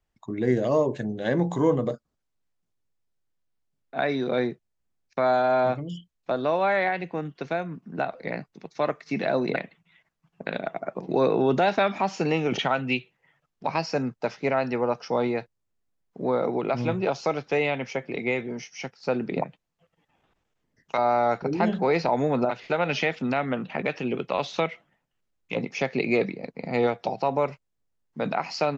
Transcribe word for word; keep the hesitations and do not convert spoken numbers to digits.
كلية اه، وكان ايام الكورونا بقى. ايوه ايوه. ف ما كناش. فاللي هو يعني كنت فاهم، لا يعني كنت بتفرج كتير قوي يعني. و- وده فاهم حسن الانجليش عندي، وحسن التفكير عندي برضك شويه. و- والافلام مم. دي اثرت فيا يعني بشكل ايجابي مش بشكل سلبي يعني. فكانت حاجه والله. كويسه عموما. الافلام انا شايف انها من الحاجات اللي بتاثر يعني بشكل ايجابي، يعني هي تعتبر من احسن